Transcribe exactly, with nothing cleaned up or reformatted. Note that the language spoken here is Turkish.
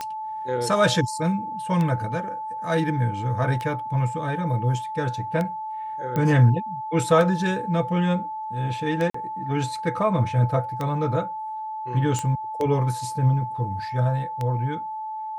Evet. Savaşırsın sonuna kadar, ayrı mevzu. Harekat konusu ayrı ama lojistik gerçekten Evet. önemli. Bu sadece Napolyon e, şeyle lojistikte kalmamış. Yani taktik alanda da Hı hı. biliyorsun kolordu sistemini kurmuş. Yani orduyu